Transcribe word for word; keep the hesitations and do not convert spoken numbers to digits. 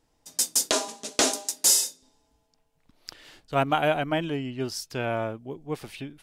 So I, I mainly used uh, with a few